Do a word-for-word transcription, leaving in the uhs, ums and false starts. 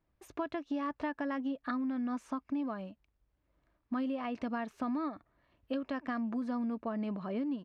यसपटक यात्राका लागि आउन नसक्ने भएँ। मैले आइतबारसम्म एउटा काम बुझाउनु पर्ने भयो नि।